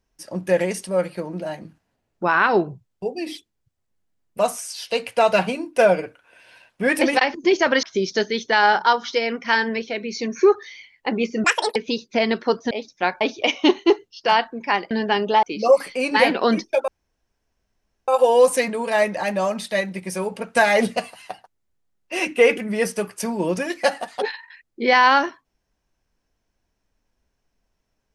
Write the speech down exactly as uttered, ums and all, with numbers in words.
und der Rest war ich online. Wow. Komisch. Was steckt da dahinter? Würde ich weiß es nicht, aber ich sehe, dass ich da aufstehen kann, mich ein bisschen, puh, ein bisschen Gesicht, Zähne putzen, echt fraglich starten kann und dann gleich. Noch in Nein, der und Hose nur ein, ein anständiges Oberteil. Geben wir es doch zu, oder? Ja.